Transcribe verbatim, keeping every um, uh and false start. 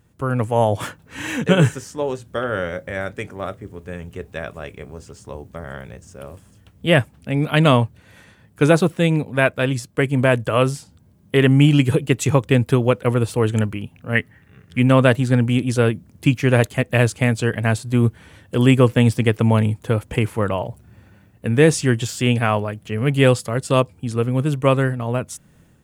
burn of all. It was the slowest burn, and I think a lot of people didn't get that. Like, it was a slow burn itself. Yeah, I know. Because that's the thing that at least Breaking Bad does. It immediately gets you hooked into whatever the story is going to be, right? You know that he's going to be, he's a teacher that has cancer and has to do illegal things to get the money to pay for it all. In this, you're just seeing how, like, Jay McGill starts up, he's living with his brother and all that.